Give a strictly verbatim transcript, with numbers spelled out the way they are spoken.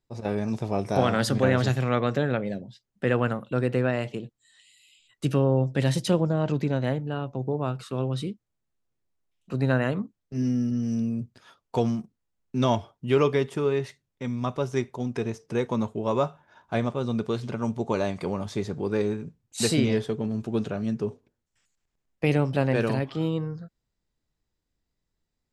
O sea, que no hace falta. Bueno, eso podríamos hacerlo lo contrario y lo miramos. Pero bueno, lo que te iba a decir. Tipo, ¿pero has hecho alguna rutina de AIMLab o Kovacs o algo así? ¿Rutina de A I M? Mm, con... No, yo lo que he hecho es en mapas de Counter-Strike cuando jugaba, hay mapas donde puedes entrenar un poco el A I M, que bueno, sí, se puede definir Sí, eso como un poco de entrenamiento. pero en plan el Pero tracking.